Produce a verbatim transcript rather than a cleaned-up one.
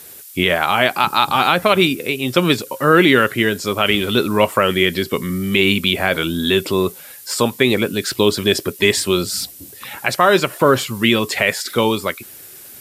Yeah, I, I I thought he, in some of his earlier appearances, I thought he was a little rough around the edges, but maybe had a little something, a little explosiveness. But this was, as far as a first real test goes, like